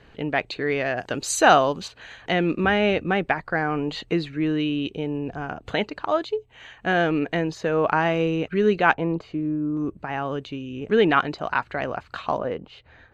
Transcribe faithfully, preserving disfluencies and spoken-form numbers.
in bacteria themselves. And my my background is really in uh, plant ecology. Um, and so I really got into biology really not until after I left college.